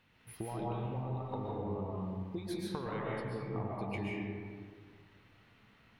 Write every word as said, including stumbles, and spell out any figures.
Flight one oh one, please correct altitude.